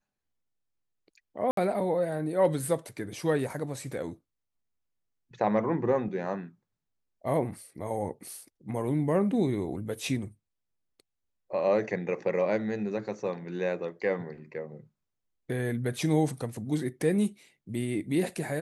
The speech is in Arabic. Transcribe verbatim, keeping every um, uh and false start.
اه لا هو يعني اه بالظبط كده، شويه حاجه بسيطه قوي. بتاع مارلون براندو يا عم. اه ما هو مارون باردو والباتشينو. اه آه، كان في الروقان منه ده قسما بالله. طب كمل كمل. الباتشينو هو كان في الجزء الثاني بي بيحكي حياة